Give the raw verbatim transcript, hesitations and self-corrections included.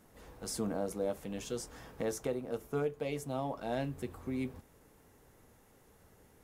as soon as Leia finishes. He's getting a third base now, and the creep